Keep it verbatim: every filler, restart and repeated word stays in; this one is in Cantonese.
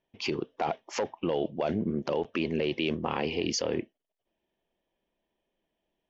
橋達福路搵唔到便利店買汽水